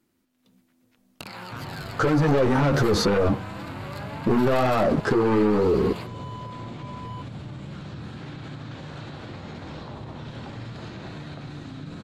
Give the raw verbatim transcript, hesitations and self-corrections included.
그런 생각이 하나 들었어요. 우리가 그